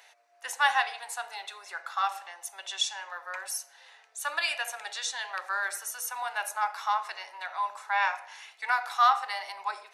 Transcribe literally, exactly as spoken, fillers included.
This might have even something to do with your confidence, Magician in reverse. Somebody that's a magician in reverse, this is someone that's not confident in their own craft. You're not confident in what you